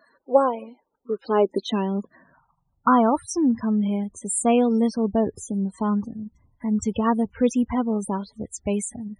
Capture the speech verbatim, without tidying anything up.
"Why," replied the child, "I often come here to sail little boats in the fountain, and to gather pretty pebbles out of its basin."